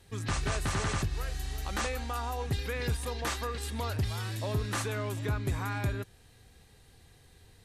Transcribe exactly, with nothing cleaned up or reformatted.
was the best way. I made my hoes dance on my first month. All them zeros got me higher than